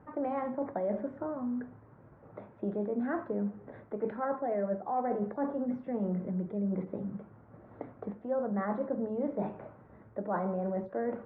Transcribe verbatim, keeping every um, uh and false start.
The man will play us a song. C J didn't have to. The guitar player was already plucking strings and beginning to sing. To feel the magic of music, the blind man whispered.